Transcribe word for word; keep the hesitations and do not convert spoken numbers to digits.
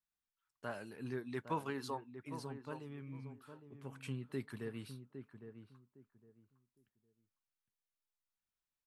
T'as- le- Les T'as- pauvres, ils le- ont, Les ils pauvres, ont ils pas ont, les ils mêmes ont pas les mêmes opportunités que les riches. opportunités que les riches.